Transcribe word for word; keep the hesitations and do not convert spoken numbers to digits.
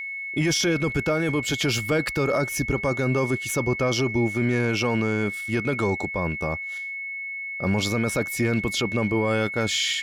I jeszcze jedno pytanie, bo przecież wektor akcji propagandowych i sabotaży był wymierzony w jednego okupanta. A może zamiast akcji N potrzebna była jakaś